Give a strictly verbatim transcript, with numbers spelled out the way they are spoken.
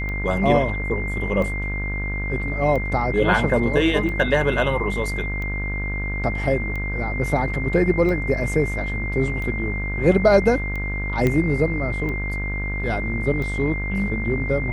وهنجيب اه عشرة فوتوغرافر. اتن- اه بتاع اتناشر والعنكبوتيه دي فوتوغرافر. خليها بالقلم الرصاص كده. طب حلو. لا بس العنكبوتية دي بقول لك دي اساسي عشان تظبط اليوم، غير بقى ده عايزين نظام صوت، يعني نظام الصوت في مم. اليوم ده